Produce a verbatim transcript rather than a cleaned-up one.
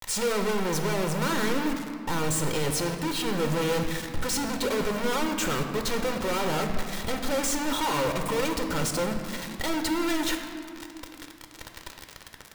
It's your room as well as mine, Allison answered, good-humoredly, and proceeded to open her own trunk, which had been brought up and placed in the hall, according to custom, and to arrange